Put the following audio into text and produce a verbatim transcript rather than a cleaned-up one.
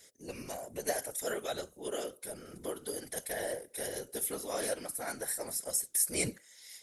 لما بدأت أتفرج على كورة كان برضو أنت ك... كطفل صغير مثلا عندك خمس أو ست سنين،